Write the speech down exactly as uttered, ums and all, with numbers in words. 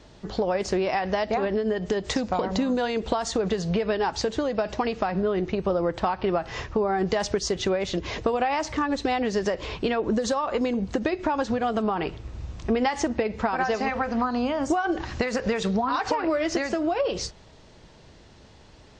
employed, so you add that yeah. to it, and then the, the two, two million plus who have just given up. So it's really about twenty-five million people that we're talking about who are in a desperate situation. But what I ask Congressman Andrews is that, you know, there's all, I mean, the big problem is we don't have the money. I mean, that's a big problem. But I'll tell you where the money is. Well, there's, there's one I'll point. tell you where it is. It's the waste.